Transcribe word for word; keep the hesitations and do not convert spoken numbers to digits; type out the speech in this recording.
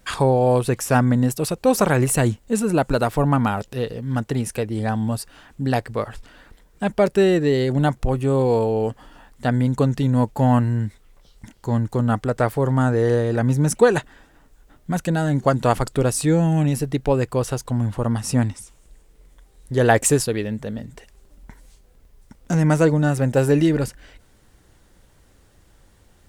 exámenes, o sea, todo se realiza ahí. Esa es la plataforma mat- eh, matriz que digamos Blackboard. Aparte de un apoyo también continuo con, con, con la plataforma de la misma escuela. Más que nada en cuanto a facturación y ese tipo de cosas como informaciones. Y el acceso, evidentemente. Además de algunas ventas de libros.